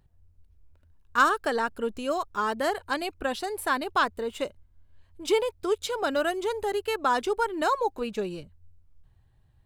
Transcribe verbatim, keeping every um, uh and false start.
આ કલાકૃતિઓ આદર અને પ્રશંસાને પાત્ર છે, જેને તુચ્છ મનોરંજન તરીકે બાજુ પર ન મૂકવી જોઈએ.